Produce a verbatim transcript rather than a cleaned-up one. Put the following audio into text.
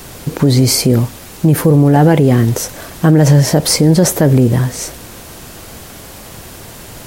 oposició ni formular variants, amb les excepcions establides.